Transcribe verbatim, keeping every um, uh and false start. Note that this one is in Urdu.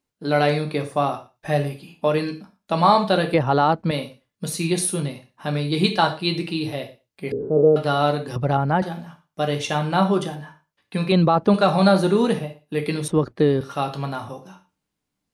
لڑائیوں کی افواہ پھیلے گی، اور ان تمام طرح کے حالات میں مسیح یسوع نے ہمیں یہی تاکید کی ہے کہ خبردار گھبرا نہ جانا، پریشان نہ ہو جانا، کیونکہ ان باتوں کا ہونا ضرور ہے لیکن اس وقت خاتمہ نہ ہوگا۔